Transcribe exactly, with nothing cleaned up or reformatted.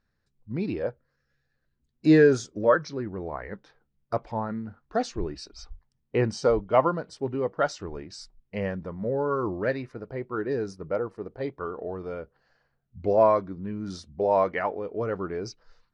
media is largely reliant upon press releases. And so governments will do a press release, and the more ready for the paper it is, the better for the paper or the blog, news blog outlet, whatever it is.